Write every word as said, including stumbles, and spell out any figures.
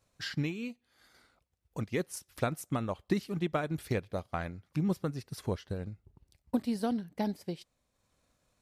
Schnee und jetzt pflanzt man noch dich und die beiden Pferde da rein. Wie muss man sich das vorstellen? Und die Sonne, ganz wichtig.